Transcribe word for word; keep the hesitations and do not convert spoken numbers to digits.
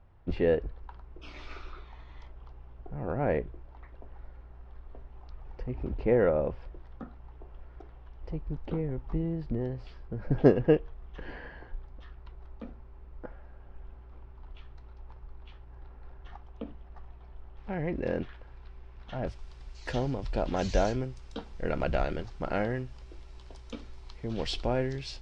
shit. Alright. Taken care of. Taking care of business. Alright then. I've come, I've got my diamond. Or not my diamond, my iron. Here more spiders.